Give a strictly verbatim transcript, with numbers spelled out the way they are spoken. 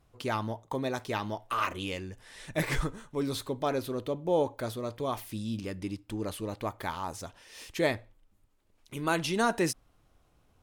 chiamo, come la chiamo, Ariel. Ecco, voglio scopare sulla tua bocca, sulla tua figlia, addirittura sulla tua casa. Cioè, immaginate